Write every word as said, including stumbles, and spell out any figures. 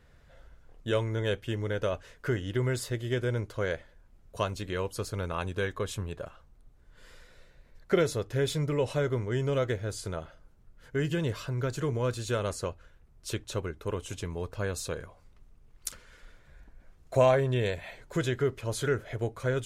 영릉의 비문에다 그 이름을 새기게 되는 터에 관직이 없어서는 아니 될 것입니다. 그래서 대신들로 하여금 의논하게 했으나 의견이 한 가지로 모아지지 않아서 직첩을 도로 주지 못하였어요. 과인이 굳이 그 벼슬을 회복하여